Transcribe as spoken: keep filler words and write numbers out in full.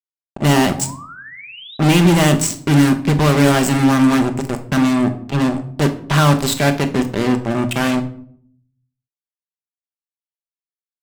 that maybe that's, you know, people are realizing more and more that this is coming, you know, that how destructive this is and trying